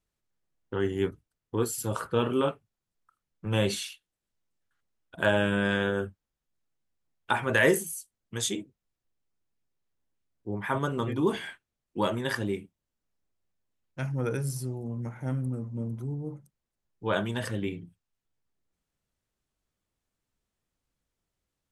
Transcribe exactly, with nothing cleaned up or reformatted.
طيب بص هختار لك. ماشي. آه احمد عز ماشي، ومحمد ممدوح، وامينه خليل. احمد عز ومحمد ممدوح. وامينه خليل.